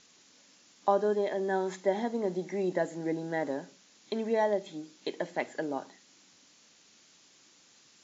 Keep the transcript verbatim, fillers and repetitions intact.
Although they announce that having a degree doesn't really matter, in reality it affects a lot.